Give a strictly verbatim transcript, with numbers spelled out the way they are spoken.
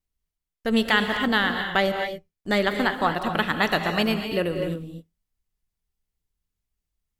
จะมีการพัฒนาไปในลักษณะก่อนรัฐประหารได้แต่จะไม่ในเร็วๆนี้